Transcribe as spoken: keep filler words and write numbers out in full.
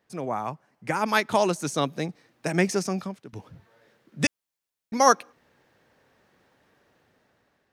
in a while, God might call us to something that makes us uncomfortable. This Mark